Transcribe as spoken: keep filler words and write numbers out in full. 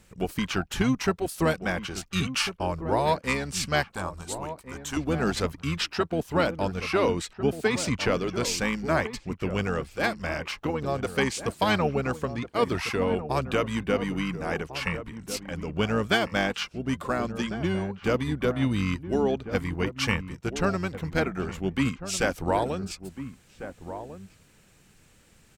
will feature two triple threat matches each on Raw and SmackDown this week. The two winners of each triple threat on the shows will face each other the same night, with the winner of that match going on to face the final winner from the other show on W W E Night of Champions. And the winner of that match will be crowned the new W W E World Heavyweight Champion. The tournament competitors will be Seth Rollins,